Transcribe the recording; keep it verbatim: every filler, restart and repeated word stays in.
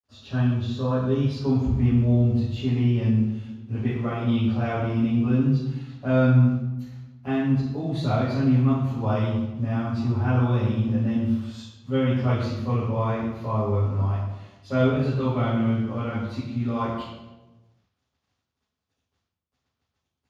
It's changed slightly. It's gone from being warm to chilly and, and a bit rainy and cloudy in England. Um, and also, it's only a month away now until Halloween, and then very closely followed by firework night. So, as a dog owner, I don't particularly like